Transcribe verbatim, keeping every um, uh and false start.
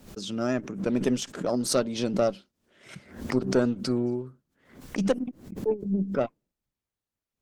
não é? Porque também temos que almoçar e jantar. Portanto, e também